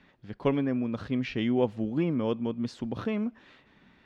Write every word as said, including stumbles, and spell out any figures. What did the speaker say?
וכל מיני מונחים שיהיו עבורי מאוד מאוד מסובכים,